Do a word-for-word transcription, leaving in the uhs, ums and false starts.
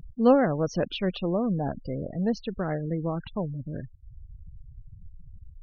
Laura was at church alone that day, and Mister Brierly walked home with her.